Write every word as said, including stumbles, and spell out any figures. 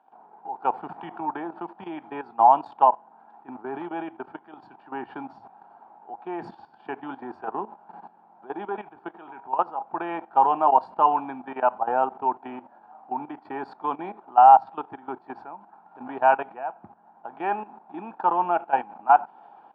ఒక fifty two days fifty eight days non stop in very very difficult situations okay schedule చేశారు. Very very difficult it was. అప్పుడే corona వస్తూ ఉండింది, ఆ భయాలతోటి ఉండి చేసుకొని లాస్ట్లో తిరిగి వచ్చేసాం. And we had a gap again in corona time. నాకు